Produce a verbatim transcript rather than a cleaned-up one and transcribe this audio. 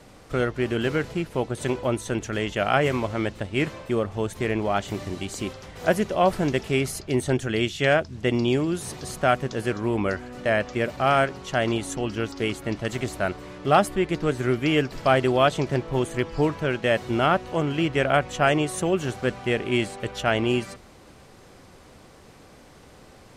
for Radio Liberty, focusing on Central Asia. I am Mohammed Tahir, your host here in Washington, D C. As is often the case in Central Asia, the news started as a rumor that there are Chinese soldiers based in Tajikistan. Last week it was revealed by the Washington Post reporter that not only there are Chinese soldiers, but there is a Chinese